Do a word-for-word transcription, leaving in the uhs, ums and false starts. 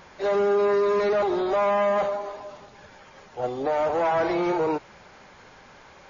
من الله والله عليم